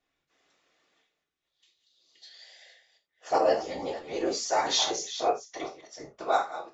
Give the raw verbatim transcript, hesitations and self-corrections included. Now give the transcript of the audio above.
холодильник бирюса шестьсот тридцать два.